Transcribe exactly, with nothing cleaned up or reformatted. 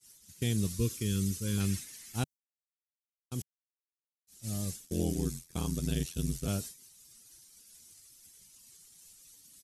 became the bookends, and I, I'm uh, forward combinations that